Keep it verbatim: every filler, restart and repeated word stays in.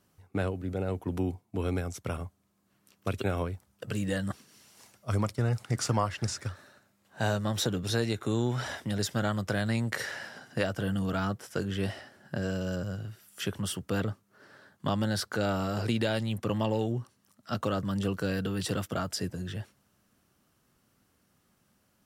mého oblíbeného klubu Bohemians Praha. Martin, ahoj. Dobrý den. Ahoj Martine, jak se máš dneska? E, mám se dobře, děkuju. Měli jsme ráno trénink, já trénuju rád, takže e, všechno super. Máme dneska hlídání pro malou, akorát manželka je do večera v práci, takže...